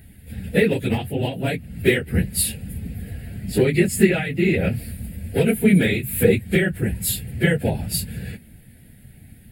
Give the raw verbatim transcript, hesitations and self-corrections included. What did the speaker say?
They look an awful lot like bear prints. So he gets the idea, what if we made fake bear prints, bear paws?